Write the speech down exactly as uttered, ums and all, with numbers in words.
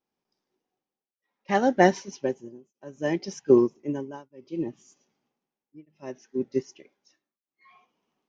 Calabasas residents are zoned to schools in the La Virgenes Unified School District.